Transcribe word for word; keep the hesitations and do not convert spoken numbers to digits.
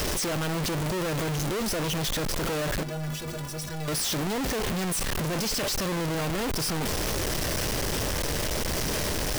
Ja mam idzie w górę bądź w dół, w zależności od tego, jak dany przetarg zostanie rozstrzygnięty, więc dwadzieścia cztery miliony to są